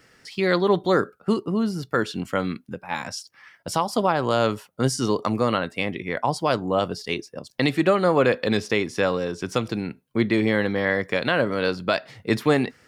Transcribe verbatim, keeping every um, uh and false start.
hear a little blurb. Who who is this person from the past? That's also why I love, this is, I'm going on a tangent here. Also, I love estate sales. And if you don't know what an estate sale is, it's something we do here in America. Not everyone does, but it's when